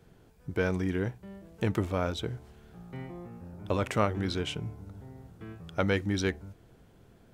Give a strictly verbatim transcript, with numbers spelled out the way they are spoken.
band leader, improviser, electronic musician. I make music